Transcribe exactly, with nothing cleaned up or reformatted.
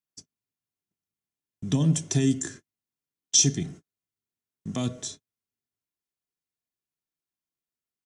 don't take shipping, but